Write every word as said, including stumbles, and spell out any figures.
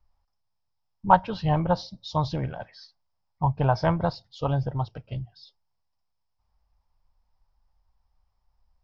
Machos y hembras son similares, aunque las hembras suelen ser más pequeñas.